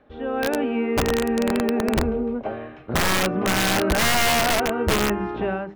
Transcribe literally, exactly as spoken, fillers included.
show you, 'cause my love is just